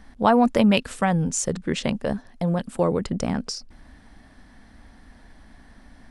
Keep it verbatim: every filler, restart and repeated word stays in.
"Why won't they make friends?" said Grushenka, and went forward to dance.